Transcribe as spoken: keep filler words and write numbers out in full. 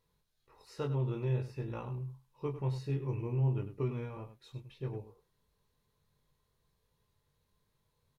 Pour s'abandonner à ses larmes, repenser aux moments de bonheur avec son Pierrot.